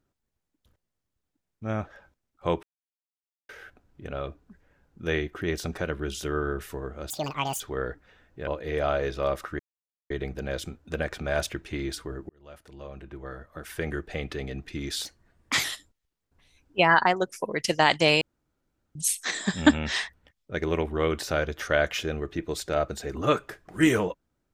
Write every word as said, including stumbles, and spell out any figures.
Well, hope, you know, they create some kind of reserve for us human artists where, you know, A I is off creating the next, the next masterpiece where we're left alone to do our, our finger painting in peace. Yeah, I look forward to that day. Hmm. Like a little roadside attraction where people stop and say, look, real